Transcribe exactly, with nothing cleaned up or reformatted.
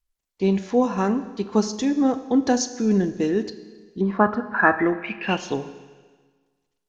Den Vorhang, die Kostüme und das Bühnenbild lieferte Pablo Picasso.